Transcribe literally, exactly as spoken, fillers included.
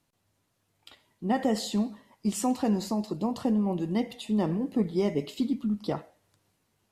Natation, il s'entraîne au centre d'entraînement de Neptune à Montpellier avec Philippe Lucas.